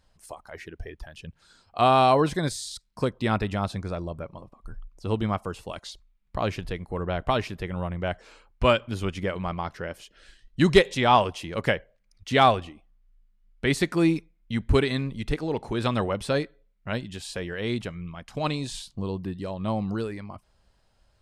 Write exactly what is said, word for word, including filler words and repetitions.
Fuck, I should have paid attention. Uh, we're just going to click Deontay Johnson because I love that motherfucker. So he'll be my first flex. Probably should have taken quarterback. Probably should have taken a running back. But this is what you get with my mock drafts. You get geology. Okay, geology. Basically, you put in, you take a little quiz on their website, right? You just say your age. I'm in my twenties. Little did y'all know I'm really in my